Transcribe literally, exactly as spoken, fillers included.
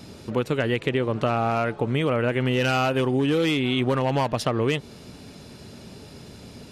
Por supuesto que hayáis querido contar conmigo, la verdad que me llena de orgullo y, y bueno, vamos a pasarlo bien.